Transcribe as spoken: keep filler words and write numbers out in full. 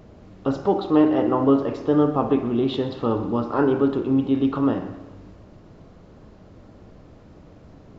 a spokesman at Noble's external public relations firm was unable to immediately comment